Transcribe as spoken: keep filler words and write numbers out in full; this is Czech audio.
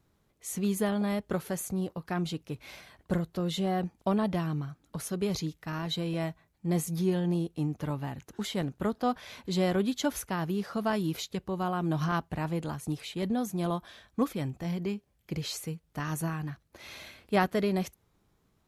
Svízelné profesní okamžiky, protože ona dáma o sobě říká, že je nezdílný introvert. Už jen proto, že rodičovská výchova jí vštěpovala mnohá pravidla, z nichž jedno znělo: mluv jen tehdy, když jsi tázána. Já tedy nechci